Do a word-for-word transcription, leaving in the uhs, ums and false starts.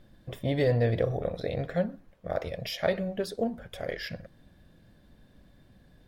Und wie wir in der Wiederholung sehen können, war die Entscheidung des Unparteiischen.